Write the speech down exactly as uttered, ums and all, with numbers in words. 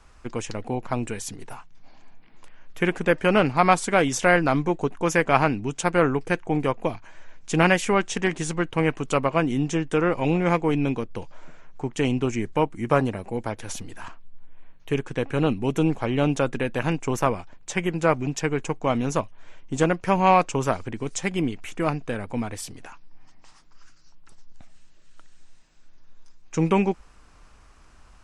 것이라고 강조했습니다. 튀르크 대표는 하마스가 이스라엘 남부 곳곳에 가한 무차별 로켓 공격과 지난해 시월 칠일 기습을 통해 붙잡아간 인질들을 억류하고 있는 것도 국제인도주의법 위반이라고 밝혔습니다. 튀르크 대표는 모든 관련자들에 대한 조사와 책임자 문책을 촉구하면서 이제는 평화와 조사 그리고 책임이 필요한 때라고 말했습니다. 중동국